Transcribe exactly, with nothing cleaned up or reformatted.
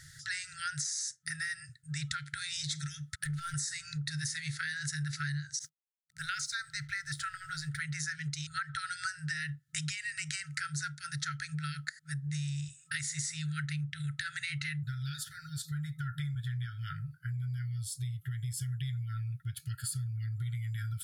playing once, and then the top two in each group advancing to the semi-finals and the finals. The last time they played this tournament was in twenty seventeen, one tournament that again and again comes up on the chopping block with the I C C wanting to terminate it. The last one was twenty thirteen, which India won, and then there was the twenty seventeen one, which Pakistan won, beating India in the